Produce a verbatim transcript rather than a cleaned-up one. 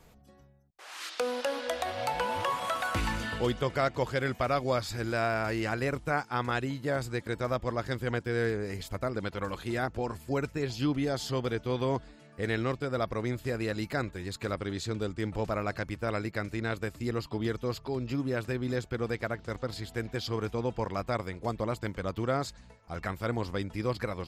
Hoy toca coger el paraguas. La alerta amarillas decretada por la Agencia Estatal de Meteorología por fuertes lluvias, sobre todo en el norte de la provincia de Alicante. Y es que la previsión del tiempo para la capital alicantina es de cielos cubiertos con lluvias débiles pero de carácter persistente, sobre todo por la tarde. En cuanto a las temperaturas, alcanzaremos veintidós grados